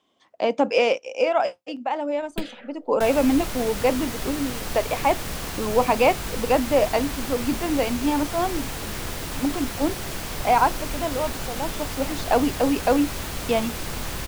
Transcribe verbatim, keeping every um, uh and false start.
آآ طب آآ إيه رأيِك بقى لو هي مثلًا صاحبتِك وقريّبة منِّك وبجد بتقول تلقيحات وحاجات بجد قليلة الذوق جدًا، زي إن هي مثلًا ممكن تكون آآ عارفة كده اللي هو بتطلّعِك شخص وِحِش أوي، أوي، أوي، يعني